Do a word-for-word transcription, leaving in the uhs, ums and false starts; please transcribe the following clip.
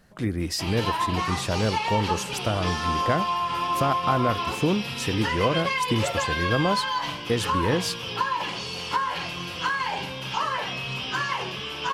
Πλήρη συνέντευξη με την Chanel Condos στα αγγλικά θα αναρτηθούν σε λίγη ώρα στην ιστοσελίδα μας ες μπι ες